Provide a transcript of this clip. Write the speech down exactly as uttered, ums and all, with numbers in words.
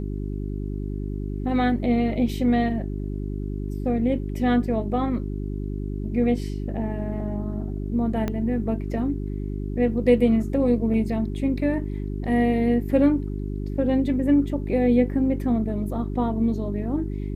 Hemen e, eşime söyleyip Trendyol'dan güveç e, modellerine bakacağım ve bu dediğinizde uygulayacağım. Çünkü e, fırın fırıncı bizim çok e, yakın bir tanıdığımız, ahbabımız oluyor.